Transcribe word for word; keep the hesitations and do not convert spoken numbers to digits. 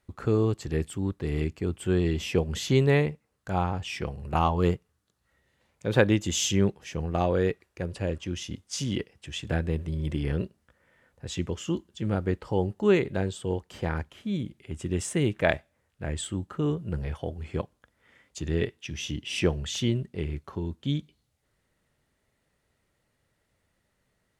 考一个主题叫做上新的加上老的。检查你一想，上老的检查就是指的，就是咱的年龄。但是牧师即摆要通过咱所徛起的这个世界来思考两个方向，一个就是上新的科技。